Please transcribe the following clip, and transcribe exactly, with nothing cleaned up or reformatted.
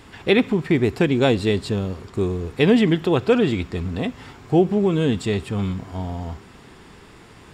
엘에프피 배터리가 이제 저 그 에너지 밀도가 떨어지기 때문에 그 부분을 이제 좀 어